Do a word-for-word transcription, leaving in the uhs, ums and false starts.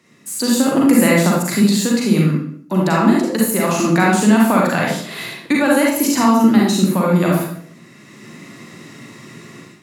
und gesellschaftskritische Themen. Und damit ist sie auch schon ganz schön erfolgreich. Über sechzigtausend Menschen folgen ihr auf